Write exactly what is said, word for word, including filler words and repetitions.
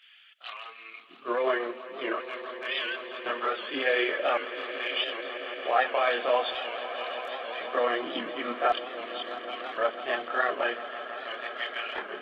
Um, growing, you know, number of C A applications. Wi-Fi is also growing even faster for F P A M currently.